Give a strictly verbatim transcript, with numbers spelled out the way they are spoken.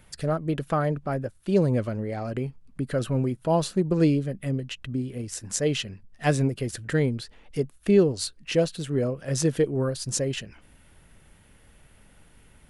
This cannot be defined by the feeling of unreality, because when we falsely believe an image to be a sensation, as in the case of dreams, it feels just as real as if it were a sensation.